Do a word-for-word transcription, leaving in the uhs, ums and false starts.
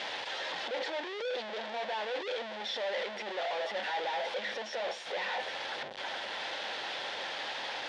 مطالعه ایده‌ها برای انتشار اطلاعات غلط اختصاص دهد.